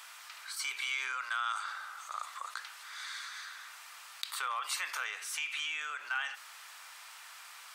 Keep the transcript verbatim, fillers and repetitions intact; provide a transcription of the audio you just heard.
C P U, nah. Oh, fuck. So I'm just gonna tell you, C P U nine